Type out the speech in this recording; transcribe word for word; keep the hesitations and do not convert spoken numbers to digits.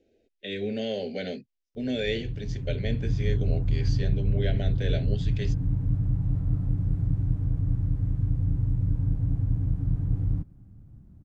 Eh, uno, bueno, uno de ellos principalmente sigue como que siendo muy amante de la música y